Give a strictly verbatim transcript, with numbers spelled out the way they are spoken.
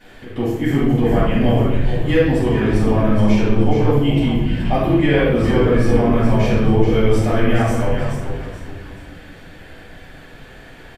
i wybudowanie nowych. Jedno zlokalizowane na osiedlu Wągrowniki, a drugie zlokalizowane na osiedlu Stare Miasto.